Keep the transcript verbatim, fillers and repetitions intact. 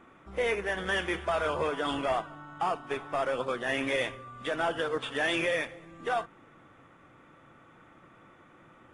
एक दिन मैं भी फारिग हो जाऊंगा, आप भी फारिग हो जाएंगे, जनाजे उठ जाएंगे। जब